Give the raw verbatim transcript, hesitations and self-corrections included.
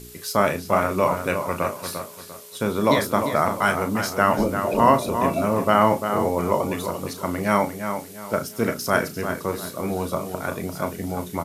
excited by a lot of their products. So there's a lot of stuff that I've either missed out on in the past or didn't know about, or a lot of new stuff that's coming out that still excites me because I'm always up for adding something more to my